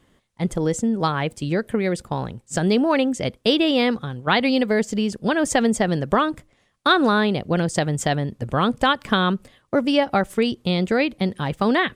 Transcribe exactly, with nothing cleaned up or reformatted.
and to listen live to Your Career is Calling, Sunday mornings at eight a.m. on Rider University's one oh seven point seven The Bronx, online at ten seventy-seven the bronx dot com, or via our free Android and iPhone app.